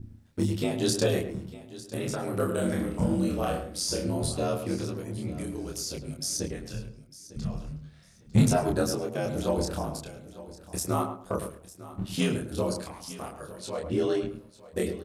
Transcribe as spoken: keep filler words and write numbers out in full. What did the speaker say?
But you can't just take any song we've ever done and only like signal stuff, you know, because you can Google what signal, SIGINT. Anytime we've done stuff like that, there's always constant. It's not perfect. It's not human. There's always constant. It's not perfect. So ideally, they